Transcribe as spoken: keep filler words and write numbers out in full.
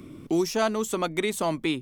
ਊਸ਼ਾ ਨੂੰ ਸਮੱਗਰੀ ਸੌਂਪੀ।